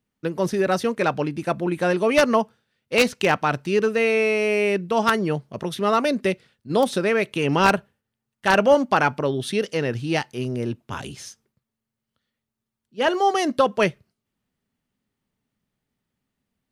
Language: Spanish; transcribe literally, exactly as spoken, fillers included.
en consideración que la política pública del gobierno es que a partir de dos años aproximadamente no se debe quemar carbón para producir energía en el país. Y al momento, pues,